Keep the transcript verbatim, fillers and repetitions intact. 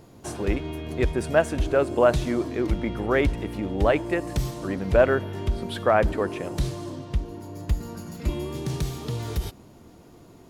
If this message does bless you, it would be great if you liked it, or even better, subscribe to our channel.